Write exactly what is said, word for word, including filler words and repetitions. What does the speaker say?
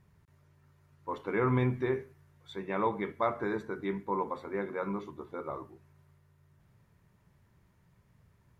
Posteriormente, señaló que parte de este tiempo lo pasaría creando su tercer álbum.